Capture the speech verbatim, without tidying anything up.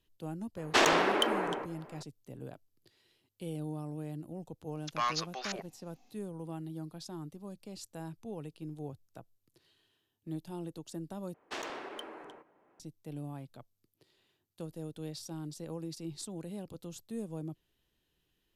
tuo nopeuttaa lupien käsittelyä. E U-alueen ulkopuolelta tulevat tarvitsevat työluvan, jonka saanti voi kestää puolikin vuotta. Nyt hallituksen tavoitteena käsittelyaika. Toteutuessaan se olisi suuri helpotus työvoima